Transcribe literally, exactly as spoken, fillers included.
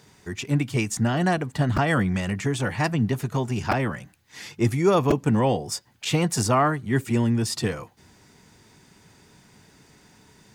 Research indicates nine out of ten hiring managers are having difficulty hiring. If you have open roles, chances are you're feeling this too.